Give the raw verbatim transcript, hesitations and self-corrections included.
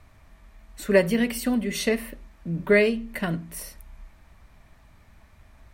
Sous la direction du chef Gray Kant.